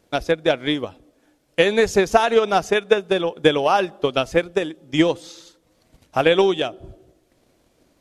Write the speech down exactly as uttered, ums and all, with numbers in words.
nacer de arriba. Es necesario nacer desde lo, de lo alto, nacer de Dios. Aleluya.